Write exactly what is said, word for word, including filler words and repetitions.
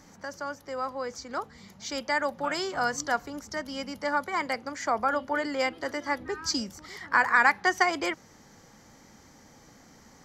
Pasta sauce দেওয়া হয়েছিল সেটার ওপরেই স্টাফিংসটা দিয়ে দিতে হবে অ্যান্ড একদম সবার ওপরের লেয়ারটাতে থাকবে চিজ। আর আরেকটা সাইডের